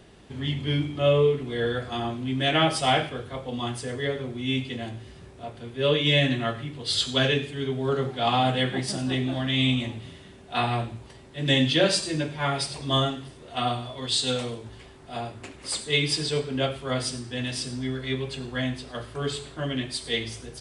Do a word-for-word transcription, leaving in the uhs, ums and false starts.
reboot mode where um, we met outside for a couple months every other week in a, a pavilion, and our people sweated through the Word of God every Sunday morning. And um, and then just in the past month uh, or so, uh, space has opened up for us in Venice, and we were able to rent our first permanent space that's